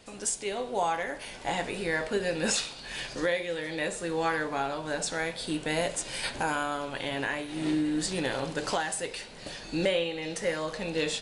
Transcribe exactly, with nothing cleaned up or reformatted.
From distilled water, I have it here. I put it in this regular Nestle water bottle. That's where I keep it. Um, and I use, you know, the classic mane and tail conditioner.